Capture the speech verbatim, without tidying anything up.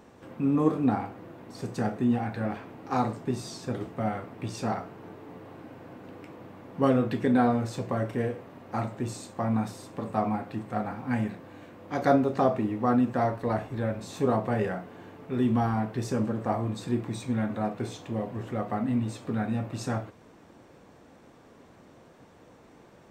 Nurna sejatinya adalah artis serba bisa. Walau dikenal sebagai artis panas pertama di tanah air, akan tetapi wanita kelahiran Surabaya lima Desember tahun seribu sembilan ratus dua puluh delapan ini sebenarnya bisa